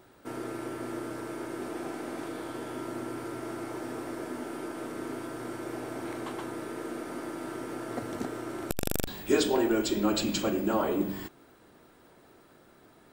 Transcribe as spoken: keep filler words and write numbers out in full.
Here's one he wrote in nineteen twenty-nine.